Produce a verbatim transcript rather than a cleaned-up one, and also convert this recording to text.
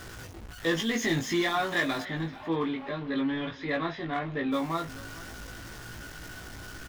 Es licenciada en Relaciones Públicas de la Universidad Nacional de Lomas